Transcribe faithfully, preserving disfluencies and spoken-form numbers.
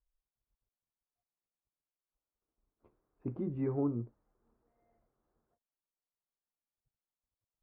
C'est qui Ji-hoon?